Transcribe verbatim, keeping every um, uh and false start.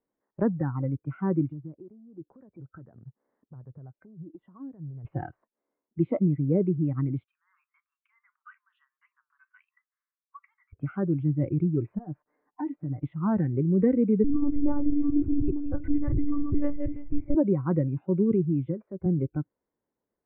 رد على الاتحاد الجزائري لكرة القدم بعد تلقيه إشعارا من الفاف بشأن غيابه عن الاجتماع الذي كان مبرمجا بين الطرفين. وكان الاتحاد الجزائري الفاف أرسل إشعارا للمدرب بسبب عدم حضوره جلسة للتطبيق